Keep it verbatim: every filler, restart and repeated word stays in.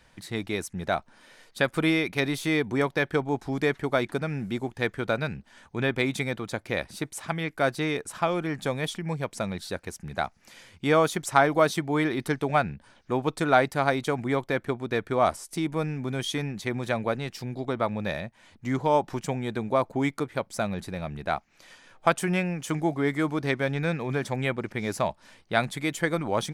제기했습니다. 제프리 게리시 무역대표부 부대표가 이끄는 미국 대표단은 오늘 베이징에 도착해 십삼 일까지 사흘 일정의 실무 협상을 시작했습니다. 이어 십사 일과 십오 일 이틀 동안 로버트 라이트하이저 무역대표부 대표와 스티븐 무누신 재무장관이 중국을 방문해 류허 부총리 등과 고위급 협상을 진행합니다. 화춘잉 중국 외교부 대변인은 오늘 정례 브리핑에서 양측이 최근 워싱턴